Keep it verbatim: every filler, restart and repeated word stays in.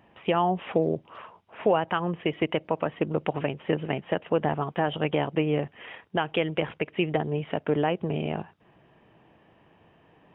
Il faut, faut attendre, c'est, c'était pas possible pour vingt-six vingt-sept. Il faut davantage regarder euh, dans quelle perspective d'année ça peut l'être, mais... Euh,